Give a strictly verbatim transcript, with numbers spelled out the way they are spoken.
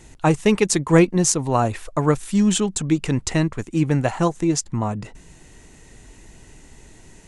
I think it's a greatness of life, a refusal to be content with even the healthiest mud.